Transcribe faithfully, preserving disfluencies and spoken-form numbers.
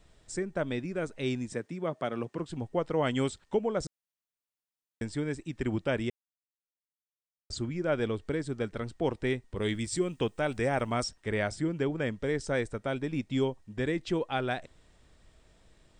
presenta medidas e iniciativas para los próximos cuatro años, como las pensiones y tributarias, subida de los precios del transporte, prohibición total de armas, creación de una empresa estatal de litio, derecho a la